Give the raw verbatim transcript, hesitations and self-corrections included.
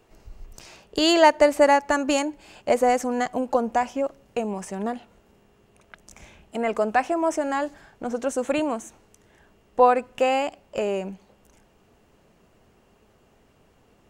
Y la tercera también, esa es una, un contagio emocional. En el contagio emocional nosotros sufrimos porque eh,